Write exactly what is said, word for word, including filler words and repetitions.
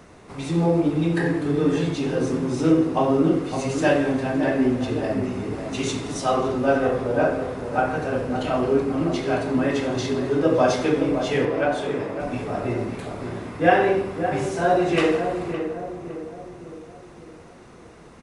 Bizim o milli kriptoloji cihazımızın alınıp fiziksel yöntemlerle incelendiği, çeşitli saldırılar yapılarak arka tarafındaki algoritmanın çıkartılmaya çalışıldığı da başka bir şey olarak söylenip ifade ediliyor. Yani biz sadece